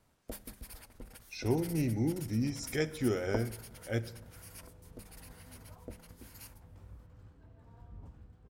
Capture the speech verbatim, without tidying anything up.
Show me movie schedule at